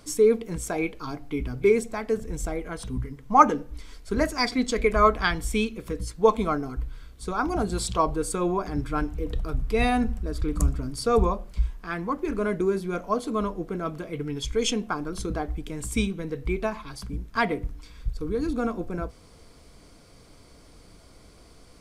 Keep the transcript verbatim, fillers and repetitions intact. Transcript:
saved inside our database that is inside our student model. So let's actually check it out and see if it's working or not. So I'm gonna just stop the server and run it again. Let's click on run server. And what we're gonna do is we are also gonna open up the administration panel so that we can see when the data has been added. So we're just gonna open up